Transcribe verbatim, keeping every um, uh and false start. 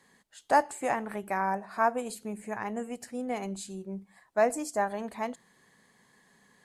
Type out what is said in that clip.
Statt für ein Regal habe ich mich für eine Vitrine entschieden, weil sich darin kein